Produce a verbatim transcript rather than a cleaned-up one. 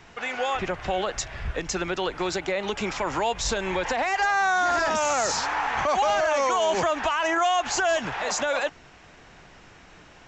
Peter Pawlett into the middle it goes again, looking for Robson with the header! Yes! What a goal from Barry Robson! It's now